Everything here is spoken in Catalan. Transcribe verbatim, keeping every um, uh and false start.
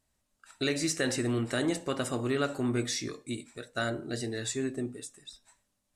L'existència de muntanyes pot afavorir la convecció i, per tant, la generació de tempestes.